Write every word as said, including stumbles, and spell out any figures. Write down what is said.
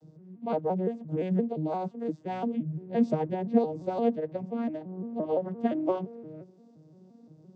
My brother is grieving the loss of his family inside that jail cell at confinement for over ten months.